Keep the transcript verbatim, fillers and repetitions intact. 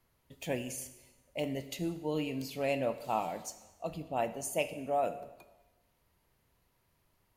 Patrice in the two Williams-Renault cars occupied the second row.